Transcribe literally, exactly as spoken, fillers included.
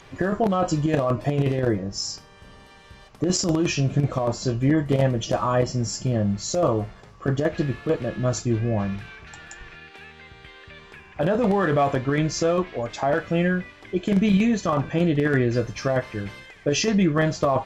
Be careful not to get on painted areas. This solution can cause severe damage to eyes and skin, so protective equipment must be worn. Another word about the green soap or tire cleaner, it can be used on painted areas of the tractor, but should be rinsed off